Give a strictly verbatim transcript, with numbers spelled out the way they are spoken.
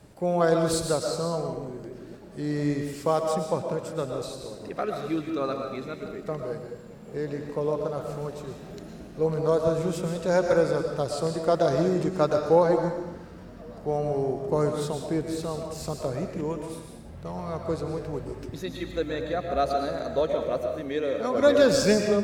com a elucidação e fatos importantes da nossa história. Tem vários rios do litoral da Conquista, né, prefeito? Também. Ele coloca na fonte luminosa justamente a representação de cada rio, de cada córrego, como o córrego de São Pedro, São, Santa Rita e outros. Então é uma coisa muito bonita. Incentivo também aqui a praça, né? Adote uma praça primeira. É um grande exemplo.